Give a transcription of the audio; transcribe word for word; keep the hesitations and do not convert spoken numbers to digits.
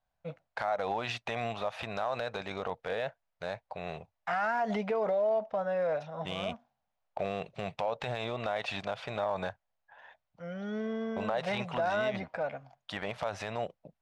Cara, hoje temos a final, né, da Liga Europeia, né, com, Ah, Liga Europa, né? sim, Aham. com, com Tottenham e United na final, né? O Hum, United, verdade, inclusive, cara. que vem fazendo